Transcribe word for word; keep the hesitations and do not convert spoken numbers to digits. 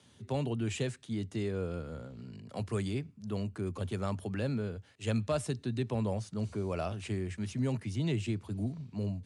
dépendre de chefs qui étaient euh, employés. Donc, euh, quand il y avait un problème, euh, j'aime pas cette dépendance. Donc, euh, voilà, j'ai, je me suis mis en cuisine et j'ai pris goût. Mon